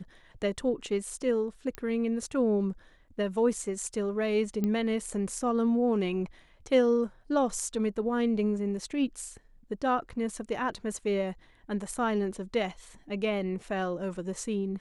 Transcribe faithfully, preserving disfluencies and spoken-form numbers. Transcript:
their torches still flickering in the storm, their voices still raised in menace and solemn warning, till, lost amid the windings in the streets, the darkness of the atmosphere and the silence of death again fell over the scene.